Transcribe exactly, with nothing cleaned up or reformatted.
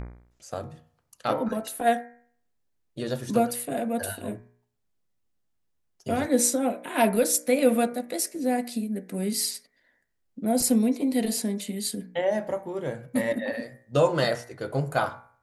sabe? Pô, Capaz. boto fé, E eu já fiz também. boto fé, boto fé. Então, eu já. Olha só. Ah, gostei. Eu vou até pesquisar aqui depois. Nossa, muito interessante isso. É, procura. É doméstica, com K.